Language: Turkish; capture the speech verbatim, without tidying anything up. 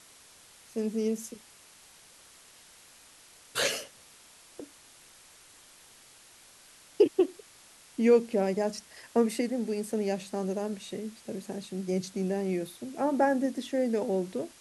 Sencillo. Yok ya gerçekten. Ama bir şey diyeyim mi? Bu insanı yaşlandıran bir şey. Tabii sen şimdi gençliğinden yiyorsun. Ama bende de şöyle oldu.